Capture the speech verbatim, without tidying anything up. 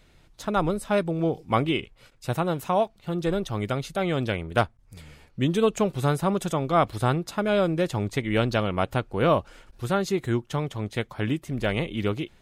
차남은 사회복무 만기, 재산은 사억, 현재는 정의당 시당위원장입니다. 음. 민주노총 부산사무처장과 부산참여연대 정책위원장을 맡았고요. 부산시 교육청 정책관리팀장의 이력이